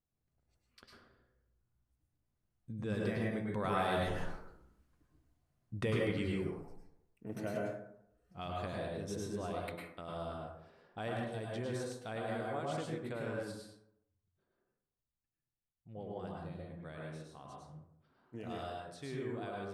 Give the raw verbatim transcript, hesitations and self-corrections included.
The Danny McBride debut. Okay. Okay. This is like uh, I I just I, I watched it because well, one, Danny McBride is awesome. Yeah. Uh, two, I was